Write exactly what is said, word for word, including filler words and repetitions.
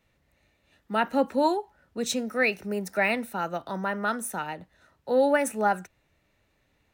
My papu, which in Greek means grandfather on my mum's side, always loved